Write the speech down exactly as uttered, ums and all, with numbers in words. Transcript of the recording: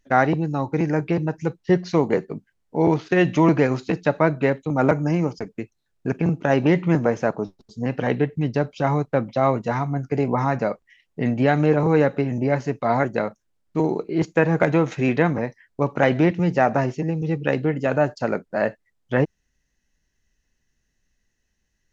सरकारी में नौकरी लग गई मतलब फिक्स हो गए तुम। वो उससे जुड़ गए, उससे चपक गए, अब तुम अलग नहीं हो सकते। लेकिन प्राइवेट में वैसा कुछ नहीं। प्राइवेट में जब चाहो तब जाओ, जहां मन करे वहां जाओ, इंडिया में रहो या फिर इंडिया से बाहर जाओ। तो इस तरह का जो फ्रीडम है वह प्राइवेट में ज्यादा है, इसीलिए मुझे प्राइवेट ज्यादा अच्छा लगता है। रही